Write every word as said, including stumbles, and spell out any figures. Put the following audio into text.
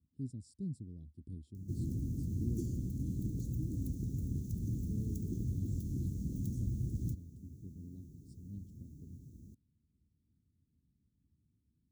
His ostensible occupation was